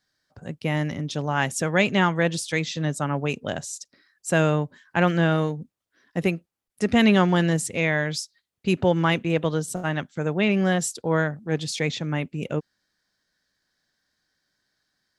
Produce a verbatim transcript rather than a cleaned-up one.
again in July. So right now registration is on a wait list. So I don't know. I think depending on when this airs, people might be able to sign up for the waiting list or registration might be open.